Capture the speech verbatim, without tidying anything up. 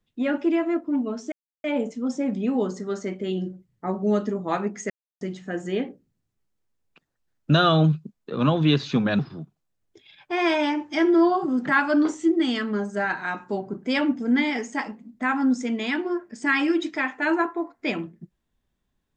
E eu queria ver com você se você viu ou se você tem algum outro hobby que você gosta de fazer. Não, eu não vi esse filme, é novo. É, é novo, tava nos cinemas há, há pouco tempo, né? Sa- Tava no cinema, saiu de cartaz há pouco tempo.